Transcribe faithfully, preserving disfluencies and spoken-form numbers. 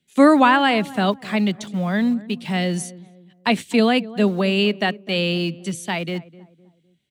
for a while I have felt kind of torn because I feel like the way that they decided